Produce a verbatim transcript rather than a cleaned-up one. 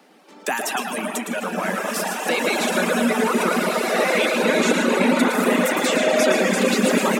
That's how they do better wireless. They make sure that they work for